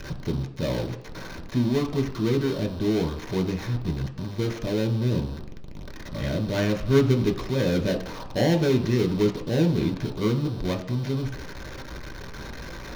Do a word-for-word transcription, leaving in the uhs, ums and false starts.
themselves, to work with greater ardor for the happiness of their fellow men. And I have heard them declare that all they did was only to earn the blessings of